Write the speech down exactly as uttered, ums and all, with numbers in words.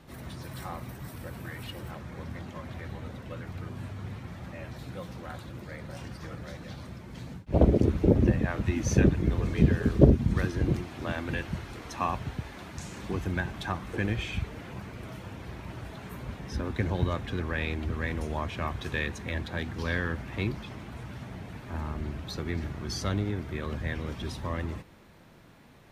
which is a top recreational outdoor ping pong table that's weatherproof and built to last in the rain like it's doing right now. They have the seven millimeter resin laminate top with a matte top finish, so it can hold up to the rain. The rain will wash off today. It's anti-glare paint, um, so even if it was sunny, it would be able to handle it just fine.